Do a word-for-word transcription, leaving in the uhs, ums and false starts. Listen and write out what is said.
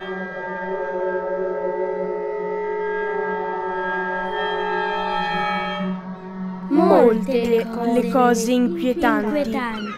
Molte le cose inquietanti